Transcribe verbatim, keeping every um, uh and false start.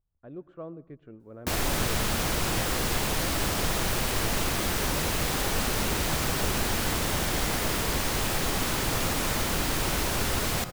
I looked around the kitchen when I'm...